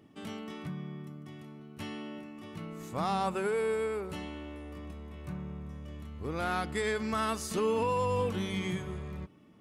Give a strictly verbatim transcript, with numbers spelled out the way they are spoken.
Father, will I give my soul to you?